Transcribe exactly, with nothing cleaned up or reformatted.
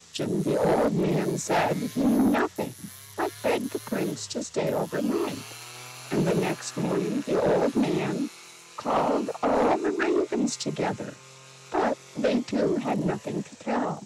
Jim the old man said he knew nothing, but begged the prince to stay overnight. And the next morning the old man called all the ravens together, but they too had nothing to tell.